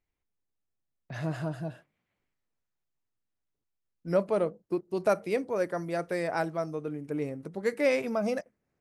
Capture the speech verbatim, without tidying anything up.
No, pero tú, tú estás a tiempo de cambiarte al bando de lo inteligente. Porque es que, imagina.